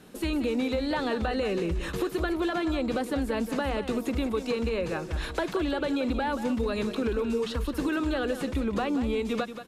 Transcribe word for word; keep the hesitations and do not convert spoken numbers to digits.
Singenile ilanga libalele futhi bantu labanyengi basemzansi bayade ukuthi imvoti yendeka. Baqulile abanyengi bayavumbuka ngemculo lomusha futhi kulomnyaka lwesetulu banyengi